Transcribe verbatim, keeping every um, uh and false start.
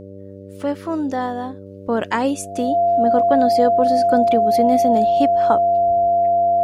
Fue fundada por Ice-T, mejor conocido por sus contribuciones en el hip hop.